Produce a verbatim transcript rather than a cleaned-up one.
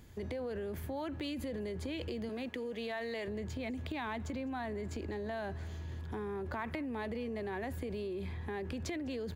வந்துட்டு ஒரு four piece இருந்துச்சு. இதுவுமே டூ ரியாலில் இருந்துச்சு. எனக்கே ஆச்சரியமாக இருந்துச்சு. நல்லா காட்டன் மாதிரி இருந்தனால சரி கிச்சனுக்கு யூஸ்